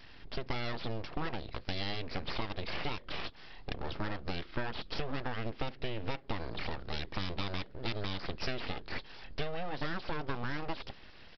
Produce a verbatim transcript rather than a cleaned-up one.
two thousand twenty, at the age of seventy-six, it was one of the first two hundred fifty victims of the pandemic in Massachusetts. Dewey was also the loudest